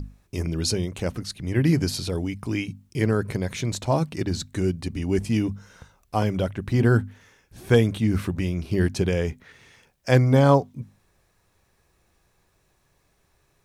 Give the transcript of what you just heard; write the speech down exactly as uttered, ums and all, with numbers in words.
In the Resilient Catholics community, this is our weekly Inner Connections Talk. It is good to be with you. I'm Doctor Peter. Thank you for being here today. And now,